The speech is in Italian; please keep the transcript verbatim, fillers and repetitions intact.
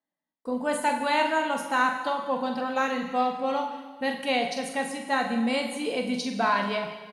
Con questa guerra lo Stato può controllare il popolo perché c'è scarsità di mezzi e di cibarie.